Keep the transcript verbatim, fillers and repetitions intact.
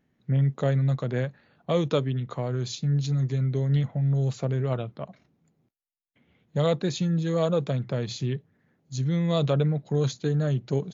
面会の中で会うたびに変わる真珠の言動に翻弄される新。やがて真珠は新に対し、自分は誰も殺していないと